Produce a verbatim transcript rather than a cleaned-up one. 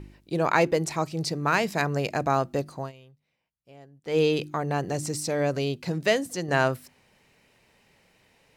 you know, I've been talking to my family about Bitcoin, and they are not necessarily convinced enough.